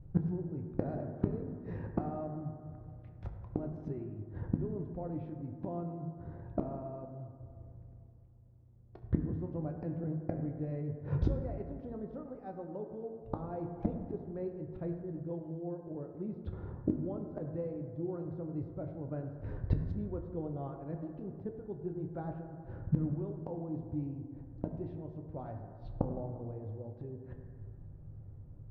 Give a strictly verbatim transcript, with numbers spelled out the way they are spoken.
Absolutely. Uh, kidding. Um, let's see. Villains Party should be fun. Um, people are still talking about entering every day. So yeah, it's interesting. I mean, certainly as a local, I think this may entice me to go more, or at least once a day during some of these special events to see what's going on. And I think in typical Disney fashion, there will always be additional surprises along the way as well too.